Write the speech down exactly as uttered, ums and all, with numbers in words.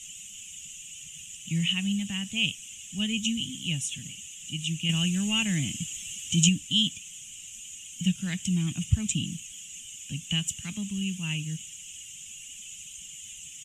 You're having a bad day. What did you eat yesterday? Did you get all your water in? Did you eat the correct amount of protein? Like, that's probably why you're